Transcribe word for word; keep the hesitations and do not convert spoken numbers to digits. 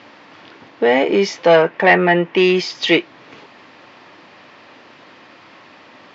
Where is the Clementi Street?